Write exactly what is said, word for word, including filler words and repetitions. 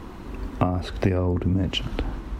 asked the old merchant.